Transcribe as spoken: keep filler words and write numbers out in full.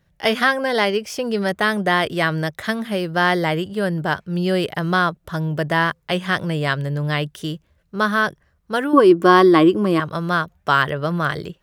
ꯑꯩꯍꯥꯛꯅ ꯂꯥꯏꯔꯤꯛꯁꯤꯡꯒꯤ ꯃꯇꯥꯡꯗ ꯌꯥꯝꯅ ꯈꯪ ꯍꯩꯕ ꯂꯥꯏꯔꯤꯛ ꯌꯣꯟꯕ ꯃꯤꯑꯣꯏ ꯑꯃ ꯐꯪꯕꯗ ꯑꯩꯍꯥꯛꯅ ꯌꯥꯝꯅ ꯅꯨꯡꯉꯥꯏꯈꯤ ꯫ ꯃꯍꯥꯛ ꯃꯔꯨꯑꯣꯏꯕ ꯂꯥꯏꯔꯤꯛ ꯃꯌꯥꯝ ꯑꯃ ꯄꯥꯔꯕ ꯃꯥꯜꯂꯤ ꯫